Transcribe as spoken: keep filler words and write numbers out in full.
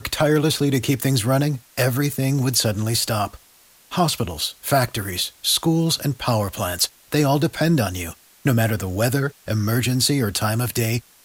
tirelessly to keep things running, everything would suddenly stop. Hospitals, factories, schools, and power plants, they all depend on you. No matter the weather, emergency, or time of day,